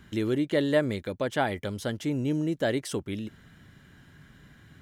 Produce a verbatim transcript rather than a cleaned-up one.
Delivery केल्ल्या मेकअपाच्या आयटम्सांची निमणी तारीख सोंपिल्ली.